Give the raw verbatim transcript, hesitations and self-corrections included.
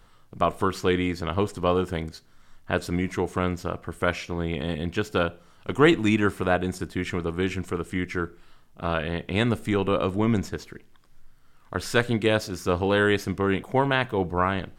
about first ladies and a host of other things. Had some mutual friends uh, professionally, and, and just a, a great leader for that institution with a vision for the future uh, and, and the field of women's history. Our second guest is the hilarious and brilliant Cormac O'Brien.